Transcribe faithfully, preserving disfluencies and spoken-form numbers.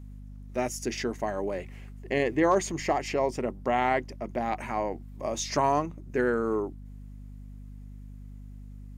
That's the surefire way. And there are some shot shells that have bragged about how uh, strong their